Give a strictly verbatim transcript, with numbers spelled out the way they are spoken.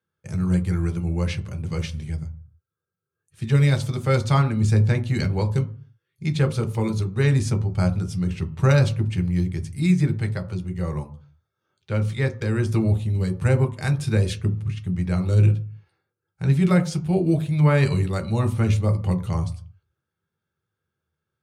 and a regular rhythm of worship and devotion together. If you're joining us for the first time, let me say thank you and welcome. Each episode follows a really simple pattern. It's a mixture of prayer, scripture, and music. It's easy to pick up as we go along. Don't forget, there is the Walking the Way prayer book and today's script, which can be downloaded. And if you'd like to support Walking the Way, or you'd like more information about the podcast,